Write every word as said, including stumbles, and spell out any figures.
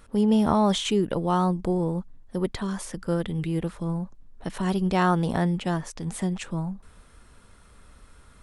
We may all shoot a wild bull that would toss the good and beautiful by fighting down the unjust and sensual.